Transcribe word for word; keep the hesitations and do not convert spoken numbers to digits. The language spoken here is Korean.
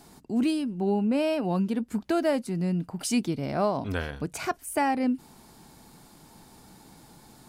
우리 몸에 원기를 북돋아주는 곡식이래요. 네. 뭐 찹쌀은